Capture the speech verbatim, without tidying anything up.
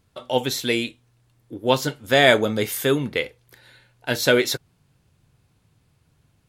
obviously wasn't there when they filmed it. And so it's